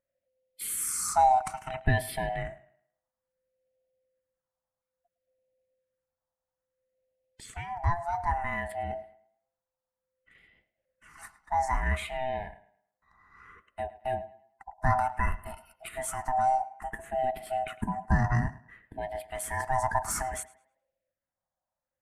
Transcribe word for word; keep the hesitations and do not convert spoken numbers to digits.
Sem dúvida mesmo. Mas eu acho... Eu, eu parei de você também, porque foi muita gente culpa, né? Muitas pessoas, mas aconteceu isso.